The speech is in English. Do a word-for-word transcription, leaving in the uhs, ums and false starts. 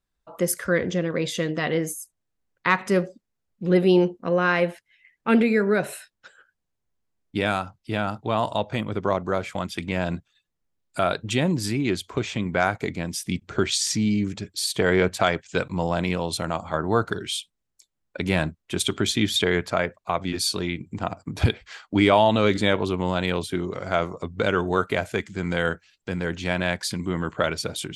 this current generation that is active, living, alive under your roof? Yeah, yeah. Well, I'll paint with a broad brush once again. Uh, Gen Z is pushing back against the perceived stereotype that millennials are not hard workers. Again, just a perceived stereotype. Obviously, not. We all know examples of millennials who have a better work ethic than their than their Gen X and Boomer predecessors.